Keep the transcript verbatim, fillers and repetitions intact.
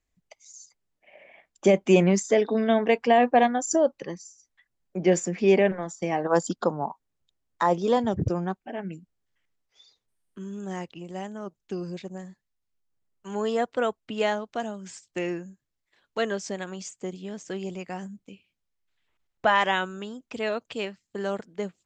¿Ya tiene usted algún nombre clave para nosotras? Yo sugiero, no sé, algo así como Águila Nocturna para mí. Mm, águila nocturna. Muy apropiado para usted. Bueno, suena misterioso y elegante. Para mí, creo que Flor de